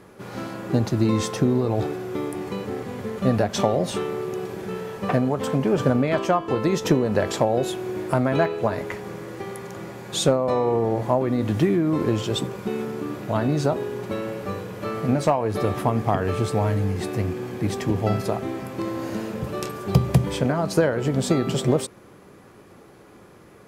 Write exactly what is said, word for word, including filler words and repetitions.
into these two little index holes. And what it's going to do is going to match up with these two index holes on my neck blank. So all we need to do is just line these up. And that's always the fun part, is just lining these thing, these two holes up. So now it's there. As you can see, it just lifts.